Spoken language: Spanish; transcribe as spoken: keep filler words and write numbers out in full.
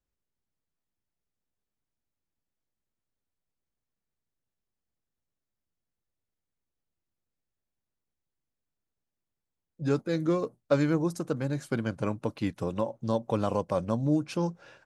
Yo tengo, a mí me gusta también experimentar un poquito, no, no con la ropa, no mucho.